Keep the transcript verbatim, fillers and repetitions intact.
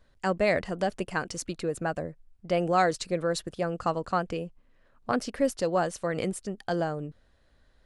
Albert had left the Count to speak to his mother, Danglars to converse with young Cavalcanti. Monte Cristo was for an instant alone.